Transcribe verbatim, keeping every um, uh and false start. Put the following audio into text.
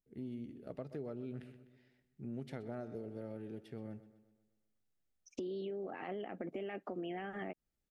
Y aparte igual muchas ganas de volver a Bariloche, weón. Sí, igual, aparte la comida